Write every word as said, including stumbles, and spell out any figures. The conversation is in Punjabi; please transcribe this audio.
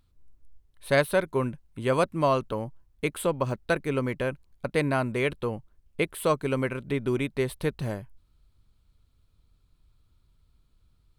ਸਹਸਰਕੁੰਡ ਯਵਤਮਾਲ ਤੋਂ ਇੱਕ ਸੌ ਬਹੱਤਰ ਕਿਲੋਮੀਟਰ ਅਤੇ ਨਾਂਦੇੜ ਤੋਂ ਇੱਕ ਸੌ ਕਿਲੋਮੀਟਰ ਦੀ ਦੂਰੀ 'ਤੇ ਸਥਿਤ ਹੈ।